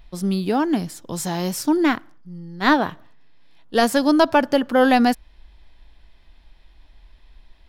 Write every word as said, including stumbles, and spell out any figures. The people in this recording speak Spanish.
dos millones. O sea, es una nada. La segunda parte del problema es